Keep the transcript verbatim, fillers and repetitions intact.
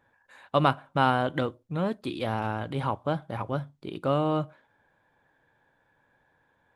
Ơ mà mà đợt nó chị à, đi học á, đại học á, chị có